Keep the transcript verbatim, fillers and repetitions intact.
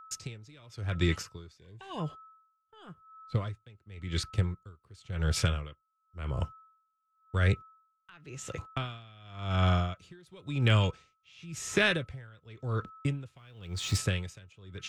T M Z also had the exclusive. Oh. Huh. So I think maybe just Kim or Kris Jenner sent out a memo. Right? Obviously. Uh, here's what we know. She said apparently, or in the filings, she's saying essentially that